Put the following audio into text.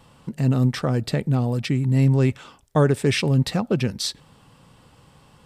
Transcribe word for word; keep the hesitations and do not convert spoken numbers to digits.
an untried technology, namely artificial intelligence.